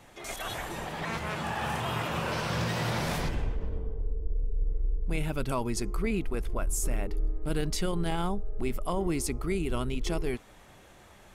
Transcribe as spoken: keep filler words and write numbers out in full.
We haven't always agreed with what's said, but until now, we've always agreed on each other.